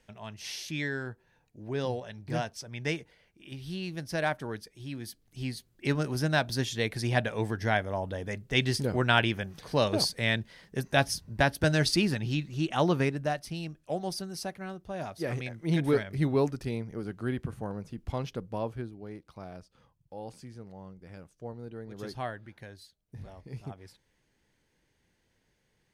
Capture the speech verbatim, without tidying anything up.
on sheer will and guts. Yeah. I mean, they. He even said afterwards he was he's it was in that position today because he had to overdrive it all day. They they just no. were not even close, no. and that's that's been their season. He he elevated that team almost in the second round of the playoffs. Yeah, I mean, he he, will, he willed the team. It was a gritty performance. He punched above his weight class all season long. They had a formula during Which the race, which is hard because well, obvious.